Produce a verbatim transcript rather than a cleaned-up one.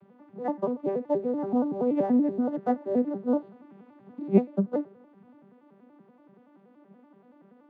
La confianza y un amor muy grande, ¿no? De parte de los dos. Y esto pues